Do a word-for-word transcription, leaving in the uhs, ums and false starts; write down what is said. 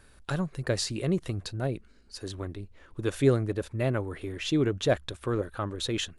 "I don't think I see anything tonight," says Wendy, with a feeling that if Nana were here she would object to further conversation.